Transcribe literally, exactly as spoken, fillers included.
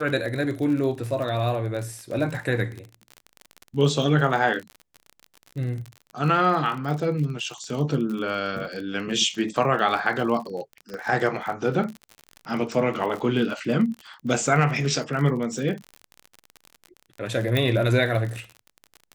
بتقعد الاجنبي كله وبتتفرج على العربي بس، ولا انت حكايتك ايه؟ بص اقول لك على حاجه. امم انا عامه من الشخصيات ال- اللي مش بيتفرج على حاجه الوقت حاجه محدده. انا بتفرج على كل الافلام، بس انا ما بحبش الافلام الرومانسيه. يا باشا جميل، انا زيك على فكره.